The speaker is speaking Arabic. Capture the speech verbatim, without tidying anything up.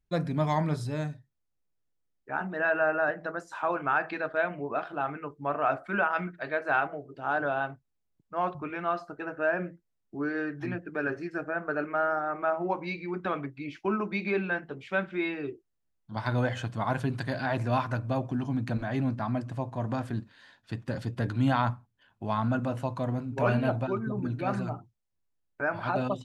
لك دماغه عامله ازاي؟ يا عم لا لا لا، انت بس حاول معاه كده فاهم، وابقى اخلع منه في مره، قفله يا عم في اجازه يا عم، وتعالوا يا عم نقعد كلنا يا اسطى كده فاهم، والدنيا تبقى لذيذه فاهم، بدل ما ما هو بيجي وانت ما بتجيش، كله بيجي الا انت، مش فاهم في ايه. تبقى حاجه وحشه، تبقى عارف انت كده قاعد لوحدك بقى وكلكم متجمعين وانت عمال تفكر بقى في ال... في الت... في التجميعه، وعمال بقى تفكر بقى انت بقول هناك لك بقى كله تعمل كذا. متجمع فاهم، حاجه. حتى